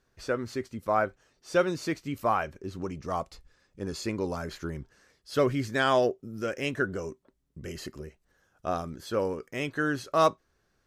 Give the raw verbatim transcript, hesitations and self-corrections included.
seven sixty-five. seven sixty-five is what he dropped in a single live stream. So he's now the anchor goat, basically. Um, so anchor's up.